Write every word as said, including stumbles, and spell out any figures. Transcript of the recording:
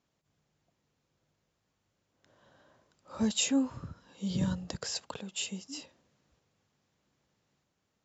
хочу яндекс включить